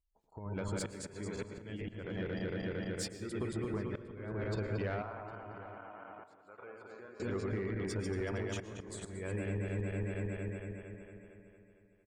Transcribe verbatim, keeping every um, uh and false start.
con la asociación en el internet, si por su cuenta, chatear, creo que les ayudaría mucho en su vida a día.